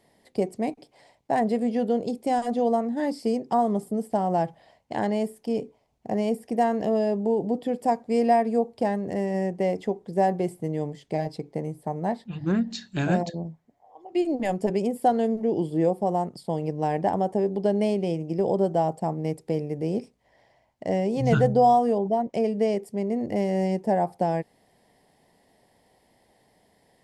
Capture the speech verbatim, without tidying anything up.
tüketmek bence vücudun ihtiyacı olan her şeyin almasını sağlar. Yani eski hani eskiden e, bu bu tür takviyeler yokken e, de çok güzel besleniyormuş gerçekten insanlar. Evet, E, evet. Ama bilmiyorum tabii insan ömrü uzuyor falan son yıllarda ama tabii bu da neyle ilgili o da daha tam net belli değil. E, yine de doğal yoldan elde etmenin e, taraftarı.